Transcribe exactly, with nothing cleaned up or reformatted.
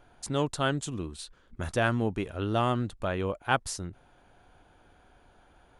It's no time to lose. Madame will be alarmed by your absence.